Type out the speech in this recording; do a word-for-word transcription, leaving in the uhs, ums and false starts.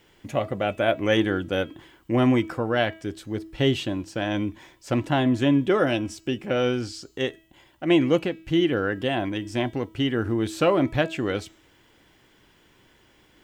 Talk about that later, that when we correct, it's with patience and sometimes endurance, because it, I mean, look at Peter again, the example of Peter, who was so impetuous.